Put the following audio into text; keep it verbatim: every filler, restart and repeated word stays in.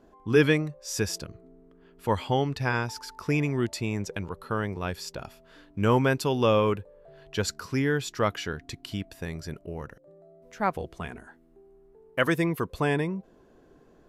Living system. For home tasks, cleaning routines, and recurring life stuff. No mental load, just clear structure to keep things in order. Travel planner. Everything for planning,